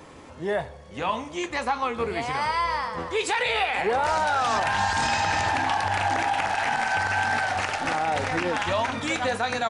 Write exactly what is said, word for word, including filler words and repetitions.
예. 연기 대상을 노리고 계시는 예. 이철이! 야. 아, 되게... 연기 대상이라고